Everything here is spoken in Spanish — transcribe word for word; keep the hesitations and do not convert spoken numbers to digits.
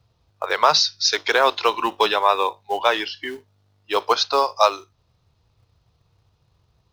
Además, se crea otro grupo llamado Mugai Ryu y opuesto al